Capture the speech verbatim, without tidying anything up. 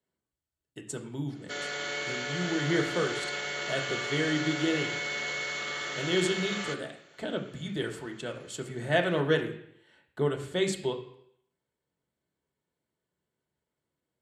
It's a movement. And you were here first at the very beginning. And there's a need for that. Kind of be there for each other. So if you haven't already, go to Facebook